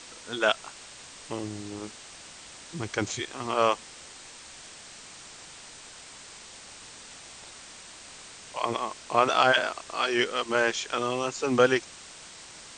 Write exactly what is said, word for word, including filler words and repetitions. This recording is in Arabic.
لا. آه، ما كان في اه انا انا أي... أي... ماشي. انا مثلا بقالي